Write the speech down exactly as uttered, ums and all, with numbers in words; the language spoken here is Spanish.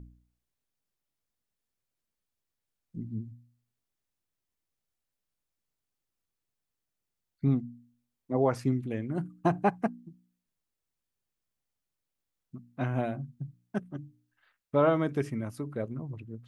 Ujú. Mm. Agua simple, ¿no? Ajá. Probablemente sin azúcar, ¿no? Porque